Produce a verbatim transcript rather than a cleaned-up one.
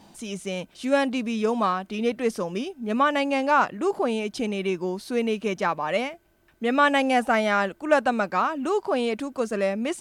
စီစဉ် ယူ အန် ဒီ ပီ ရုံးမှာဒီနေ့တွေ့ဆုံပြီးမြန်မာနိုင်ငံကလူ့အခွင့်အရေးအခြေအနေတွေကိုဆွေးနွေးခဲ့ကြပါတယ်မြန်မာနိုင်ငံဆိုင်ရာကုလသမဂ္ဂလူ့အခွင့်အရေးအထူးကိုယ်စားလှယ် မစ္စ